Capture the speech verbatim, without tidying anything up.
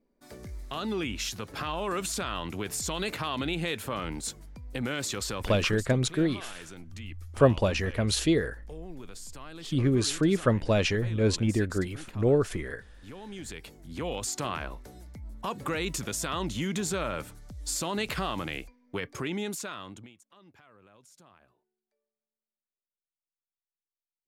Unleash the power of sound with Sonic Harmony headphones. Immerse yourself. Pleasure comes grief. From pleasure comes fear. He who is free from pleasure knows neither grief nor fear. Your music, your style. Upgrade to the sound you deserve. Sonic Harmony, where premium sound meets unparalleled style.